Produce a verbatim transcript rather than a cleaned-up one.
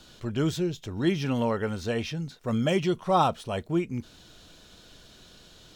producers to regional organizations, from major crops like wheat and